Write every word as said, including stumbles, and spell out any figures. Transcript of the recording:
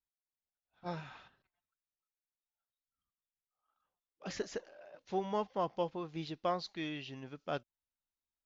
Ah, c'est- c'est- pour moi, pour ma propre vie, je pense que je ne veux pas.